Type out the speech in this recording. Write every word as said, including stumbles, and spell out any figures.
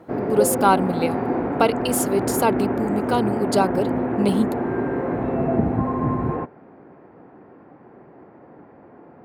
ਪੁਰਸਕਾਰ ਮਿਲਿਆ, ਪਰ ਇਸ ਵਿੱਚ ਸਾਡੀ ਭੂਮਿਕਾ ਨੂੰ ਉਜਾਗਰ ਨਹੀਂ